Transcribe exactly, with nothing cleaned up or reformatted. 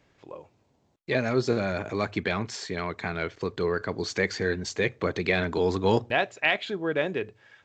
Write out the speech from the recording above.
flow. Yeah, that was a, a lucky bounce. You know, it kind of flipped over a couple of sticks here in the stick, but again, a goal's a goal. That's actually where it ended.